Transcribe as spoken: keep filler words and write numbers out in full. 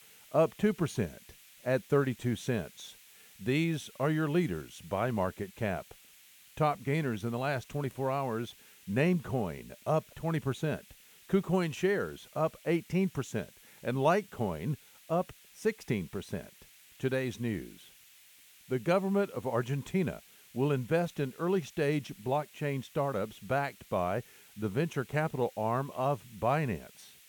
up two percent at thirty-two cents. These are your leaders by market cap. Top gainers in the last twenty-four hours, Namecoin up twenty percent, KuCoin shares up eighteen percent, and Litecoin up sixteen percent. Today's news. The government of Argentina will invest in early-stage blockchain startups backed by the venture capital arm of Binance.